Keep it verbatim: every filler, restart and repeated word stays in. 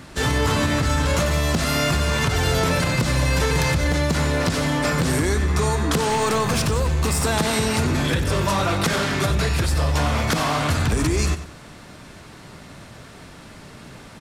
Hugg och går över stock och sten. Lätt att vara kul men det kostar vara kvar.